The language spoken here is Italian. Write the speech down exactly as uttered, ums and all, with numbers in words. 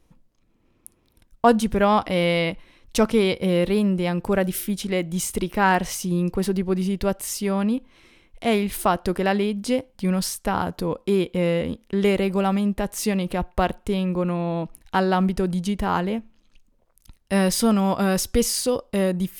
Oggi però eh, ciò che eh, rende ancora difficile districarsi in questo tipo di situazioni è il fatto che la legge di uno Stato e eh, le regolamentazioni che appartengono all'ambito digitale eh, sono eh, spesso eh, dif-